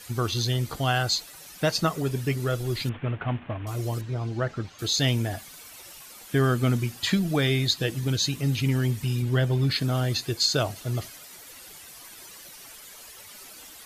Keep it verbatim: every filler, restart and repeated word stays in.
versus in class. That's not where the big revolution is going to come from. I want to be on record for saying that. There are going to be two ways that you're going to see engineering be revolutionized itself. And the